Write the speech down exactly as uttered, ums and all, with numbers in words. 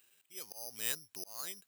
He of all men blind?